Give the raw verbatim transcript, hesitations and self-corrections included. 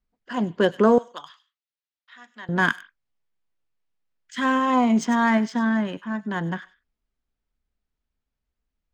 แผ่นเปลือกโลกเหรอภาคนั้นน่ะใช่ใช่ใช่ภาคนั้นนะ